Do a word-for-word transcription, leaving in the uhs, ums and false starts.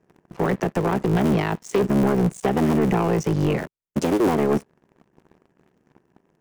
report that the Rocket Money app saved them more than seven hundred dollars a year. Getting better with